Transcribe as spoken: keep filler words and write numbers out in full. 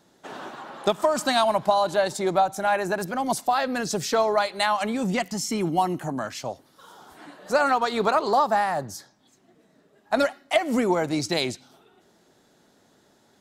The first thing I want to apologize to you about tonight is that it's been almost five minutes of show right now, and you've yet to see one commercial. Because I don't know about you, but I love ads. And they're everywhere these days.